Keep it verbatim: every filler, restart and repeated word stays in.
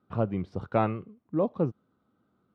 יחד עם שחקן לא כזה